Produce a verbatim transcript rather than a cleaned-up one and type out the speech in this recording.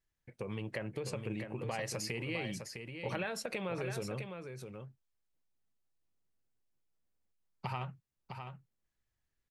Me encantó esa película, va esa serie y ojalá saque más de eso, ¿no? más de eso, ¿no? Ajá, ajá.